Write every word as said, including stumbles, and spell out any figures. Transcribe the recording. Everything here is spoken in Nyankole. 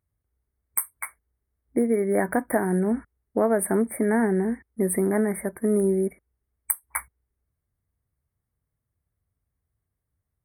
bibiri byakataano wabazamu kinaana nizingana ashatu n'ibiri.